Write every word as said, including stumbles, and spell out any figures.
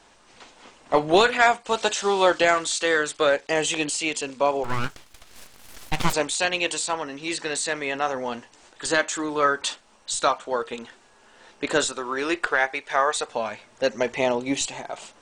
I would have put the Truller downstairs, but as you can see, it's in bubble wrap. Because I'm sending it to someone, and he's going to send me another one. Because that TrueAlert stopped working. Because of the really crappy power supply that my panel used to have.